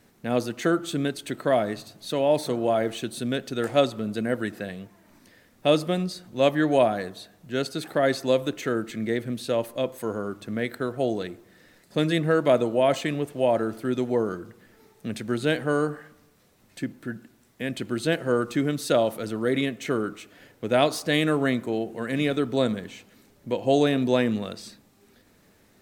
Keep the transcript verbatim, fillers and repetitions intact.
Now as the church submits to Christ, so also wives should submit to their husbands in everything. Husbands, love your wives, just as Christ loved the church and gave himself up for her to make her holy, cleansing her by the washing with water through the word, and to present her to and to present her to himself as a radiant church, without stain or wrinkle or any other blemish, but holy and blameless.